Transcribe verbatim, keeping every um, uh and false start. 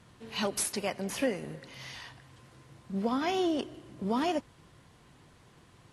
helps to get them through. Why, why the